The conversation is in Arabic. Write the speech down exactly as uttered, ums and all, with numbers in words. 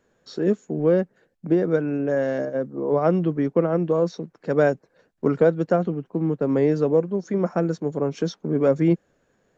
صيف، وبيقبل آه، وعنده بيكون عنده أقصد كبات، والكبات بتاعته بتكون متميزة برضه. في محل اسمه فرانشيسكو بيبقى فيه